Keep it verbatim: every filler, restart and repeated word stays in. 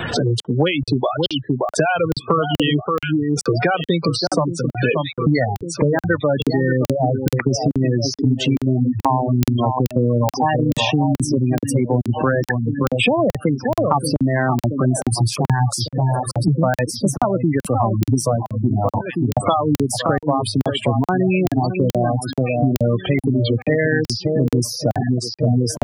And it's way too much. Way too much. It's out of his purview. purview so he's got to think of something big. Yeah, it's way under budgeted. I think this is Eugene Holland, like with the little hiding machine sitting at the table in the brick. Sure, I think hops in there and like brings him some snacks. But it's not looking good for home. He's like, you know, I thought we would scrape off some extra money and I could, uh, you know, pay for these repairs and this, uh, this, and this